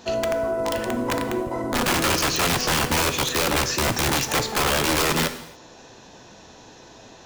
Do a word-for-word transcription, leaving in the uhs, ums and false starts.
Conversaciones en las redes sociales y entrevistas por la librería.